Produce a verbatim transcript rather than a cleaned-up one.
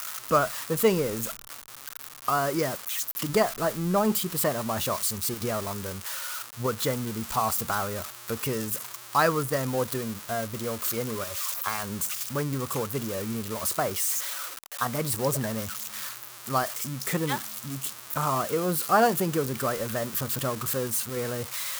But the thing is, uh, yeah, to get like ninety percent of my shots in C D L London were genuinely past the barrier, because I was there more doing uh, videography anyway, and when you record video, you need a lot of space, and there just wasn't any. Like, you couldn't, you, uh, it was, I don't think it was a great event for photographers, really.